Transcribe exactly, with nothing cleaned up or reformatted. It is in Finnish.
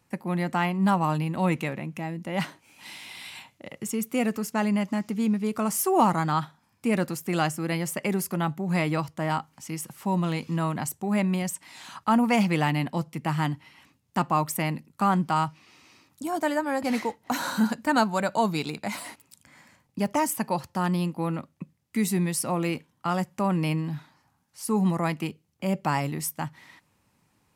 kuin jotain Navalnin oikeudenkäyntejä. Siis tiedotusvälineet näytti viime viikolla suorana tiedotustilaisuuden, jossa eduskunnan puheenjohtaja, siis formerly known as puhemies, Anu Vehviläinen otti tähän tapaukseen kantaa. Joo, tämä oli tämmöinen oikein niin kuin tämän vuoden ovilive. Ja tässä kohtaa niin kuin kysymys oli alle tonnin suhmurointiepäilystä.